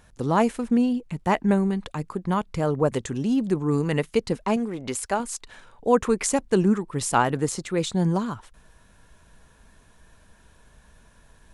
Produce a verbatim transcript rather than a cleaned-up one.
The life of me, at that moment, I could not tell whether to leave the room in a fit of angry disgust or to accept the ludicrous side of the situation and laugh.